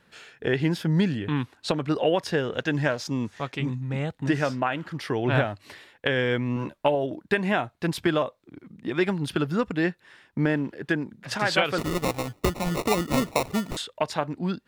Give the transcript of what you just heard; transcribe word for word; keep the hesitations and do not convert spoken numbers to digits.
øh, hendes familie, mm. som er blevet overtaget af den her sådan... Fucking madness. Det her mind control ja. her. Øhm, og den her, den spiller... Jeg ved ikke, om den spiller videre på det, men den tager i hvert fald... og tager den ud